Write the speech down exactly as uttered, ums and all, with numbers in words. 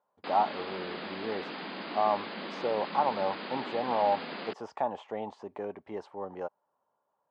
got over the years. Um, so I don't know. In general, it's just kind of strange to go to P S four and be like,